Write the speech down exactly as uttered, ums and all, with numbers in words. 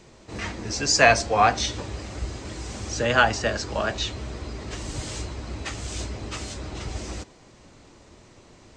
This is Sasquatch. Say hi, Sasquatch.